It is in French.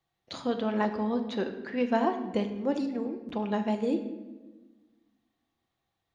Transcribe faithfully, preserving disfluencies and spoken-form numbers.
Entre dans la grotte Cueva del Molino dans la vallée.